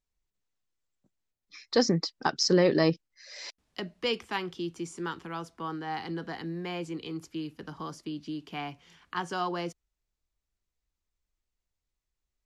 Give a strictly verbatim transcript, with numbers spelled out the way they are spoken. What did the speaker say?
Doesn't, absolutely. A big thank you to Samantha Osborne there. Another amazing interview for the Horsefeed U K. As always,